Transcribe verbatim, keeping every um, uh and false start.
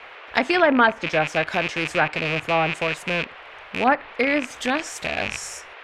I feel I must address our country's reckoning with law enforcement. What is justice?